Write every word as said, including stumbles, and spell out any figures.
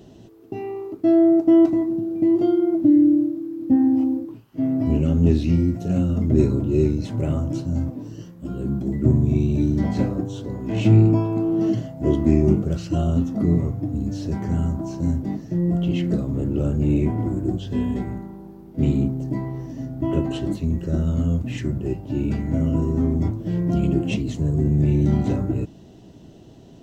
Že na mě zítra vyhodějí z práce a nebudu mít za co šít. Rozbiju prasátko a mít se krátce, utiškáme dlaní, budu se mít. Ta přecinká, všude ti nalejou, nikdo číst neumí za mě.